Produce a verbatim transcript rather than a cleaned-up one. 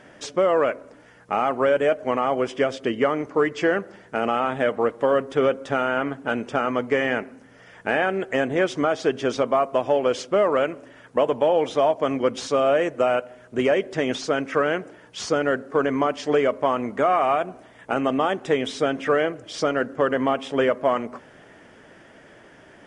Spirit. I read it when I was just a young preacher, and I have referred to it time and time again. And in his messages about the Holy Spirit, Brother Bowles often would say that the eighteenth century centered pretty muchly upon God, and the nineteenth century centered pretty muchly upon